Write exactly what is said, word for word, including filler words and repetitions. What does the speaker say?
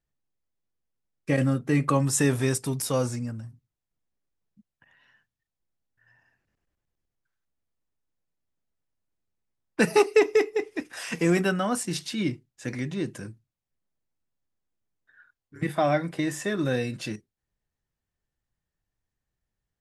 Que aí não tem como você ver tudo sozinha, né? Eu ainda não assisti, você acredita? Me falaram que é excelente.